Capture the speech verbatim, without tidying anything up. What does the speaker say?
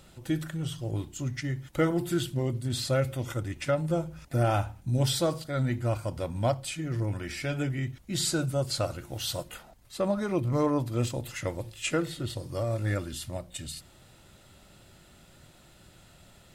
თითქმის ყოველ წუთში ფეხბურთის მოედნის საერთო ხედი ჩამდა და მოსაწყენი გახადა მატჩი, რომლის შედეგი ისედაც არ იყო სათო. სამაგიეროდ მეორე დღეს ოთხშაბათს ჩელსისა და რეალის მატჩის